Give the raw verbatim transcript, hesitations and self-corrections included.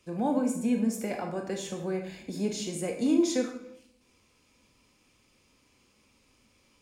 розумових здібностей, або те, що ви гірші за інших.